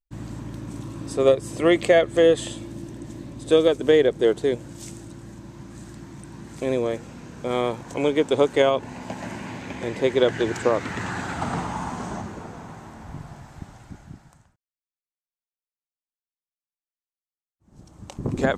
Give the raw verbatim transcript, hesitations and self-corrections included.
So that's three catfish. Still got the bait up there too. Anyway, uh, I'm gonna get the hook out and take it up to the truck. Cat